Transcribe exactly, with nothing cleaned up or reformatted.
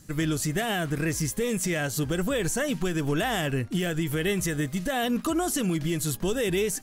velocidad, resistencia, superfuerza y puede volar. Y a diferencia de Titán, conoce muy bien sus poderes